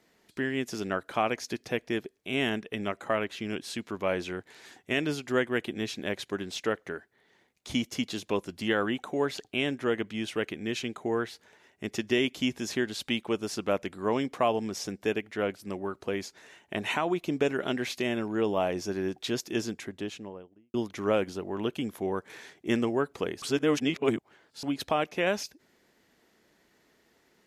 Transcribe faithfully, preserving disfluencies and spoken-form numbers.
experience as a narcotics detective and a narcotics unit supervisor, and as a drug recognition expert instructor. Keith teaches both the D R E course and drug abuse recognition course, and today Keith is here to speak with us about the growing problem of synthetic drugs in the workplace and how we can better understand and realize that it just isn't traditional illegal drugs that we're looking for in the workplace. So there was this week's podcast.